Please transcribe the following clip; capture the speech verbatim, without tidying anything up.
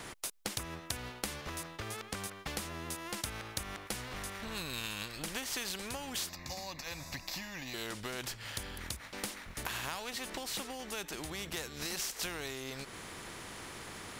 Hmm, this is most odd and peculiar, but how is it possible that we get this terrain